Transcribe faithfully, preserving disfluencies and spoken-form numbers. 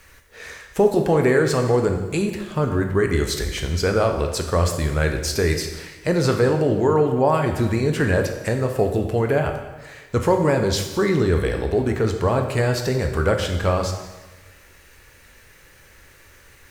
Focal Point airs on more than eight hundred radio stations and outlets across the United States and is available worldwide through the internet and the Focal Point app. The program is freely available because broadcasting and production costs